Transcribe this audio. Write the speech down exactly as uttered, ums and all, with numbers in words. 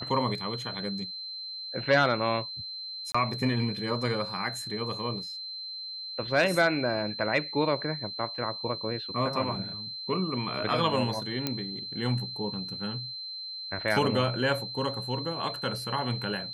الكورة ما بيتعودش على الحاجات دي. فعلا اه. صعب تنقل من رياضة عكس رياضة خالص. طب صحيح بقى، بس ان انت لعيب كوره وكده، يعني بتعرف تلعب كوره كويس اه وبتاع طبعا ولا؟ يعني كل ما بجد اغلب والله. المصريين بي... ليهم في الكورة، انت فاهم. آه، فعلا اه. فرجة ليا في الكورة كفرجة اكتر الصراحة من كلاعب.